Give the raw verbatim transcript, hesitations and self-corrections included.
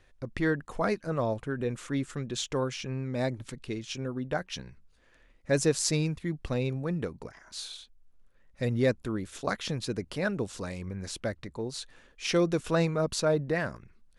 appeared quite unaltered and free from distortion, magnification, or reduction, as if seen through plain window glass. And yet the reflections of the candle flame in the spectacles showed the flame upside down,